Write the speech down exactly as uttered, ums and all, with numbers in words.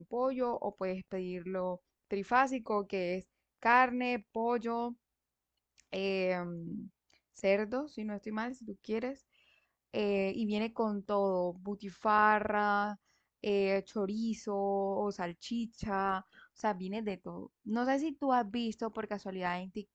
pollo o puedes pedirlo trifásico, que es carne, pollo, em, cerdo, si no estoy mal, si tú quieres. Eh, y viene con todo, butifarra, eh, chorizo o salchicha, o sea, viene de todo. No sé si tú has visto por casualidad en TikTok